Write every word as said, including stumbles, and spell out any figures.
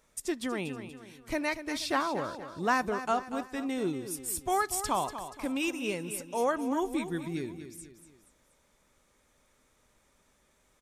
To dream. Connect the shower, lather up with the news, sports talk, comedians, or movie reviews.